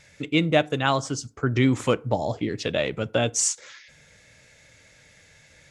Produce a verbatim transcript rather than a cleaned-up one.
in-depth analysis of Purdue football here today, but that's